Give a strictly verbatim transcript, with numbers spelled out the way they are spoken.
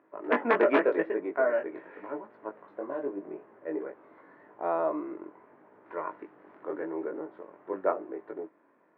No, no, the guitarist, the guitarist, right. the guitarist. What, what was the matter with me? Anyway, um, traffic, ganun-ganun. So, pull down, may turn.